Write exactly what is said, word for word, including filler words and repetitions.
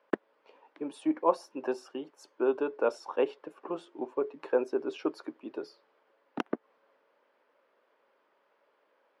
Im Südosten des Rieds bildet das rechte Flussufer die Grenze des Schutzgebietes.